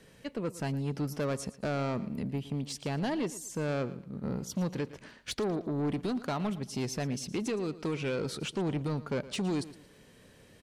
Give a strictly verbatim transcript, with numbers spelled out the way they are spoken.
Они идут сдавать э, биохимический анализ, э, смотрят, что у ребенка, а может быть и сами себе делают тоже, что у ребенка, чего